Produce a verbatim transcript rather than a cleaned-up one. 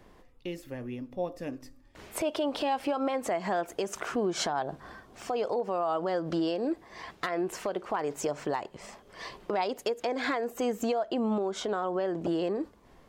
is very important. Taking care of your mental health is crucial for your overall well-being and for the quality of life, right? It enhances your emotional well-being,